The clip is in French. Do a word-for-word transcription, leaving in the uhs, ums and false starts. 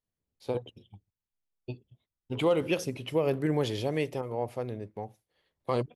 Ça, mais tu vois, le pire, c'est que tu vois, Red Bull, moi, j'ai jamais été un grand fan, honnêtement. Enfin,